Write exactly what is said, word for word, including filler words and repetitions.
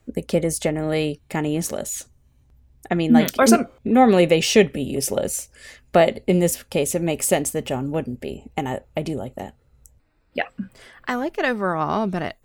the kid is generally kind of useless. I mean, like, or some- n- normally they should be useless, but in this case, it makes sense that John wouldn't be, and I, I do like that. Yeah. I like it overall, but it,